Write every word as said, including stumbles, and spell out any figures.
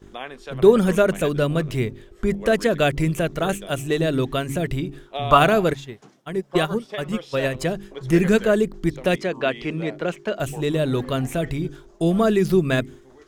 दोन हजार चौदा मध्ये पित्ताच्या गाठींचा त्रास असलेल्या लोकांसाठी बारा वर्षे आणि त्याहून अधिक वयाच्या दीर्घकालिक पित्ताच्या गाठींनी त्रस्त असलेल्या लोकांसाठी ओमालिझुमॅब